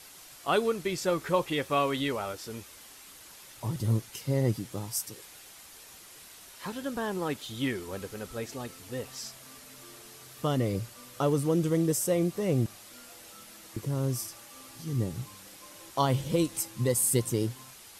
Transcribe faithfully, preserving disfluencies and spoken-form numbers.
I wouldn't be so cocky if I were you, Allison. I don't care, you bastard. How did a man like you end up in a place like this? Funny. I was wondering the same thing. Because, you know, I hate this city.